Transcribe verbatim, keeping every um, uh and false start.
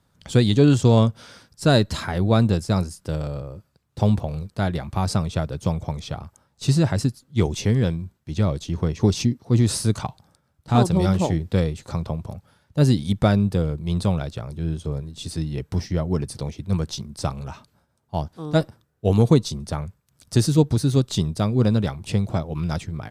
所以也就是说，在台湾的这样子的通膨大概 百分之二 上下的状况下，其实还是有钱人比较有机会会去会去思考他要怎么样去对去抗通膨。但是一般的民众来讲，就是说你其实也不需要为了这东西那么紧张啦。哦，但我们会紧张，只是说不是说紧张为了那两千块我们拿去买，